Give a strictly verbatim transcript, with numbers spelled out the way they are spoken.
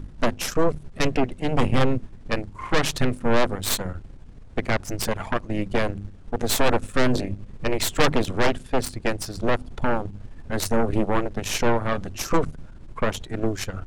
That truth entered into him and crushed him forever, sir, the captain said hotly again, with a sort of frenzy, and he struck his right fist against his left palm, as though he wanted to show how the truth crushed Ilusha.